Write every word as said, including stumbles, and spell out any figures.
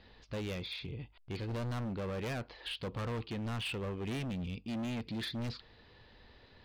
настоящее. И когда нам говорят, что пороки нашего времени имеют лишь несколько